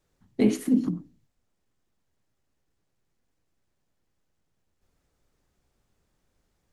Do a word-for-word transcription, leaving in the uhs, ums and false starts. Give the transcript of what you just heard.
Richtig.